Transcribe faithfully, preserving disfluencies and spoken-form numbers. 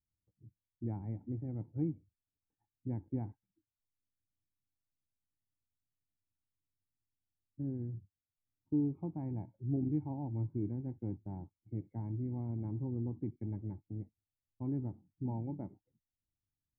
ย้ายอะไม่ใช่แบบเฮ้ยอยากอยากเออคือเข้าใจแหละมุมที่เขาออกมาสื่อน่าจะเกิดจากเหตุการณ์ที่ว่าน้ำท่วมแล้วรถติดกันหนักๆเนี่ยเขาเลยแบบมองว่าแบบ